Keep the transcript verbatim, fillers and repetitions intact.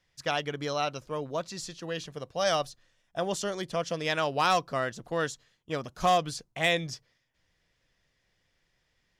this guy going to be allowed to throw? What's his situation for the playoffs? And we'll certainly touch on the N L wildcards. Of course, you know, the Cubs and